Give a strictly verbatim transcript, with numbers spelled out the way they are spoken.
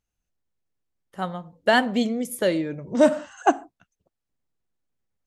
Tamam. Ben bilmiş sayıyorum.